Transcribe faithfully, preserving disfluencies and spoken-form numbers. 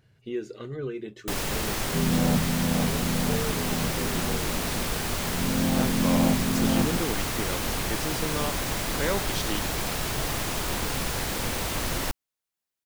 He is unrelated to his famousなんか辻文通りっていうのは別にそんな早起きしていい